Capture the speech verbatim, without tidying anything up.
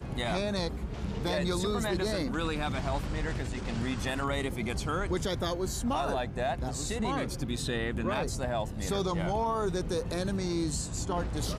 yeah. panic, then yeah, you Superman lose the game. Superman doesn't really have a health meter because he can regenerate if he gets hurt. Which I thought was smart. I like that. that the city smart. needs to be saved, and right. that's the health meter. So the yeah. more that the enemies start destroying